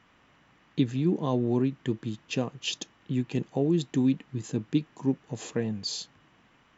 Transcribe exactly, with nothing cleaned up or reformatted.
If you are worried to be judged, you can always do it with a big group of friends.